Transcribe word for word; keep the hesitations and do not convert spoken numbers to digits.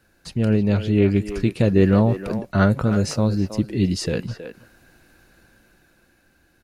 transmettre l'énergie électrique à des lampes à incandescence de type Edison.